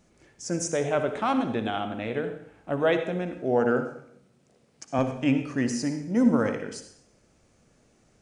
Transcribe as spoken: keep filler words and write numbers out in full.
Since they have a common denominator, I write them in order of increasing numerators.